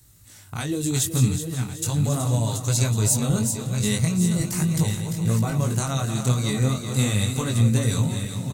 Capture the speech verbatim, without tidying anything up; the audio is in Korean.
알려주고 싶은 정보나 뭐 거시기한 거 있으면은 예, 행진의 단톡 요 말머리 달아가지고 저기 예, 보내주면 돼요.